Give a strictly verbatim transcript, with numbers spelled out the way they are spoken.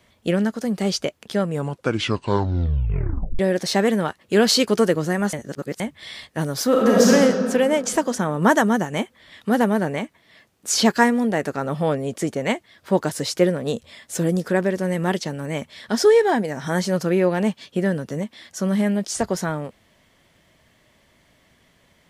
いろんなことに対して興味を持ったり社会もいろいろと喋るのはよろしいことでございますね。ねあのそそれそれねちさこさんはまだまだねまだまだね社会問題とかの方についてねフォーカスしてるのに、それに比べるとねまるちゃんのねあそういえばみたいな話の飛びようがねひどいのでね、その辺のちさこさん